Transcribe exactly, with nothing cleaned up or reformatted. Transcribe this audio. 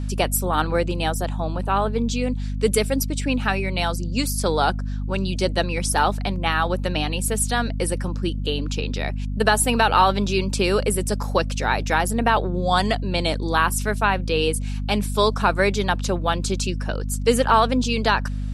to get salon-worthy nails at home with Olive and June, the difference between how your nails used to look when you did them yourself and now with the Mani system is a complete game changer. The best thing about Olive and June too is it's a quick dry. Dries in about one minute, lasts for five days, and full coverage in up to one to two coats. Visit olive and june dot com.